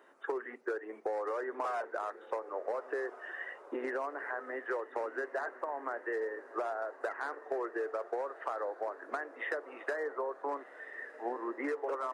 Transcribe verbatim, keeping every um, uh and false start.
تولید داریم. بارای ما از اقصا نقاط ایران همه جا تازه دست آمده و به هم خورده و بار فراوانه. من دیشب هجده هزار تن ورودی بارم